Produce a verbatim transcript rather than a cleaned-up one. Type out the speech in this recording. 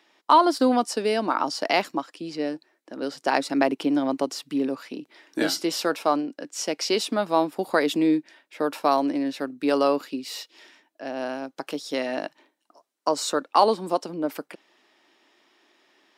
alles doen wat ze wil. Maar als ze echt mag kiezen, dan wil ze thuis zijn bij de kinderen, want dat is biologie. Ja. Dus het is een soort van het seksisme van vroeger is nu soort van in een soort biologisch uh, pakketje als een soort allesomvattende verklaring.